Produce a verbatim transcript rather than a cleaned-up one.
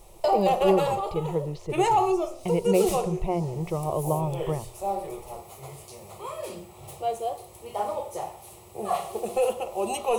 They were brilliant in her lucidity, and it made her companion draw a long breath. 맛있어요? 우리 나눠 먹자. 언니 거